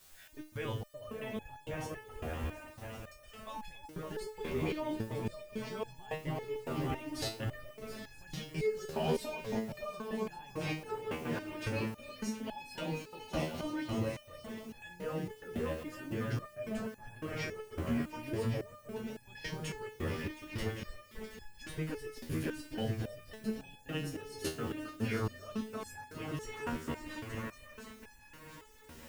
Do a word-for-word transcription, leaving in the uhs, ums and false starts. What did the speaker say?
Available on any podcast. Okay, for this video, Joe Biden's is also a government guide. Is also a regulator. And now there is a new pressure. Just because it's visible and it's necessarily clear exactly what's happening.